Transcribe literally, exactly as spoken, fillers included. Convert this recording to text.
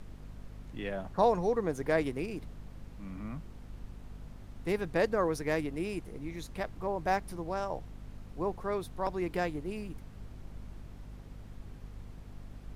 Yeah. Colin Holderman's a guy you need. Mm-hmm. David Bednar was a guy you need, and you just kept going back to the well. Will Crow's probably a guy you need.